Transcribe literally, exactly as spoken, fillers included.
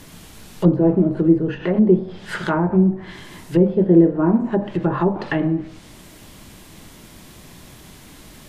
und sollten uns sowieso ständig fragen, welche Relevanz hat überhaupt ein